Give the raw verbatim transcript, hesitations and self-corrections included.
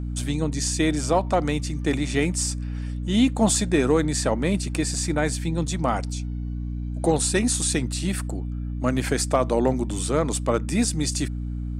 vinham de seres altamente inteligentes e considerou inicialmente que esses sinais vinham de Marte. O consenso científico, manifestado ao longo dos anos para desmistificar